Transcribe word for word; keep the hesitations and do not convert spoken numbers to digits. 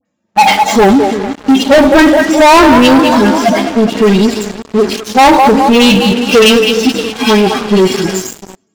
At home, he opened four new construction trees which all the three became six-point places.